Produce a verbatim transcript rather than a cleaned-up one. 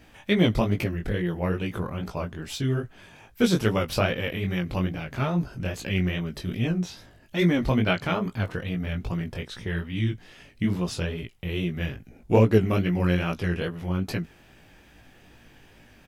A-Man Plumbing can repair your water leak or unclog your sewer. Visit their website at a man plumbing dot com. That's A-Man with two N's. a man plumbing dot com. After A-Man Plumbing takes care of you, you will say Amen. Well, good Monday morning out there to everyone. Tim